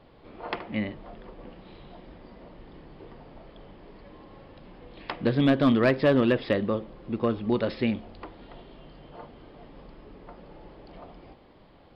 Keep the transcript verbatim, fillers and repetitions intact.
in it. Doesn't matter on the right side or left side, but because both are same.